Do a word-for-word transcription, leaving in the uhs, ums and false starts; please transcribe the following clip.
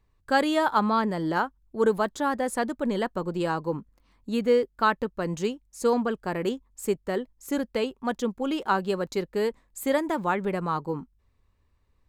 கரியா அமா நல்லா ஒரு வற்றாத சதுப்பு நிலப்பகுதியாகும், இது காட்டுப்பன்றி, சோம்பல் கரடி, சித்தல், சிறுத்தை மற்றும் புலி ஆகியவற்றிற்கு சிறந்த வாழ்விடமாகும்.